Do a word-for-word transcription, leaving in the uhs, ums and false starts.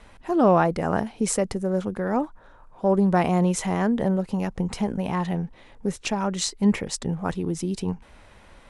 "Hello, Idella," he said to the little girl, holding by Annie's hand and looking up intently at him with childish interest in what he was eating.